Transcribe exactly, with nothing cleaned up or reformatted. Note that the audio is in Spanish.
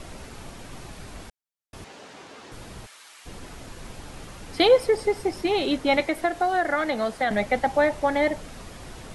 Sí, sí, sí, sí, sí, y tiene que ser todo de running, o sea, no es que te puedes poner